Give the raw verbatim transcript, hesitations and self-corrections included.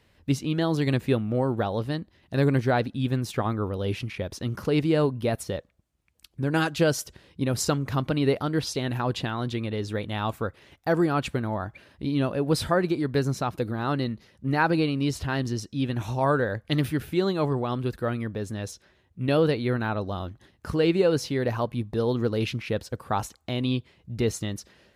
These emails are going to feel more relevant, and they're going to drive even stronger relationships. And Klaviyo gets it. They're not just, you know, some company. They understand how challenging it is right now for every entrepreneur. You know, it was hard to get your business off the ground, and navigating these times is even harder. And if you're feeling overwhelmed with growing your business, know that you're not alone. Klaviyo is here to help you build relationships across any distance.